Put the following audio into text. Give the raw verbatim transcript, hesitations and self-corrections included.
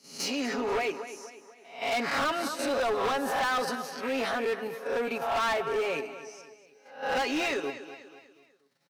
He who waits and comes to the one thousand three hundred thirty-five days. But you,